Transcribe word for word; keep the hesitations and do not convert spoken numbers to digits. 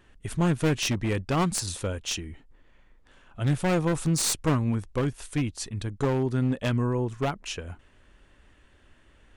if my virtue be a dancer's virtue, and if I have often sprung with both feet into gold and emerald rapture,